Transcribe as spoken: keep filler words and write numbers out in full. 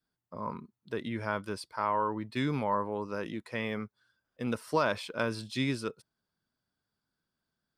um, that you have this power. We do marvel that you came in the flesh as Jesus.